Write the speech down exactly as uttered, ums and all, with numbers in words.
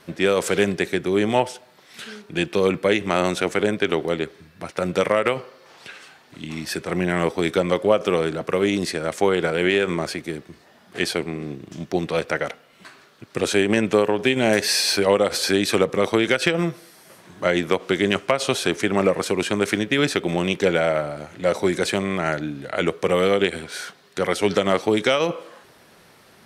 cantidad de oferentes que tuvimos de todo el país, más de once oferentes, lo cual es bastante raro, y se terminan adjudicando a cuatro de la provincia, de afuera, de Viedma, así que eso es un, un punto a destacar. El procedimiento de rutina es, ahora se hizo la preadjudicación, hay dos pequeños pasos, se firma la resolución definitiva y se comunica la, la adjudicación al, a los proveedores que resultan adjudicados.